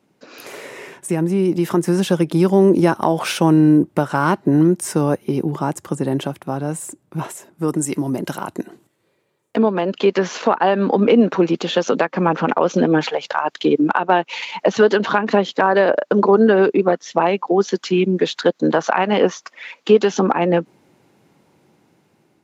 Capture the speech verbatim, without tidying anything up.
Sie haben die, die französische Regierung ja auch schon beraten. Zur E U-Ratspräsidentschaft war das. Was würden Sie im Moment raten? Im Moment geht es vor allem um Innenpolitisches und da kann man von außen immer schlecht Rat geben. Aber es wird in Frankreich gerade im Grunde über zwei große Themen gestritten. Das eine ist, geht es um eine